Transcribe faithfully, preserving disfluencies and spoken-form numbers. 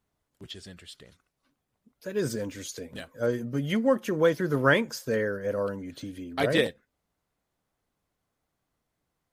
which is interesting. That is interesting. Yeah. Uh, but you worked your way through the ranks there at R M U T V, right? I did.